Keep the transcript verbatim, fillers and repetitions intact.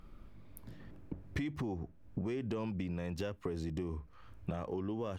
pipo wey don be naija presido na Oluwa